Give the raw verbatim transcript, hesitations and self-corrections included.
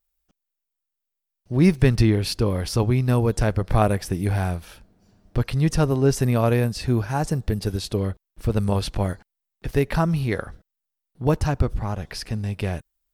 We've been to your store, so we know what type of products that you have. But can you tell the listening audience who hasn't been to the store for the most part, if they come here, what type of products can they get?